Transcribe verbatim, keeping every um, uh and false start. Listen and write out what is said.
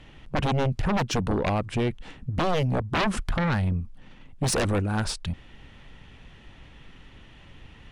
but an intelligible object, being above time, is everlasting.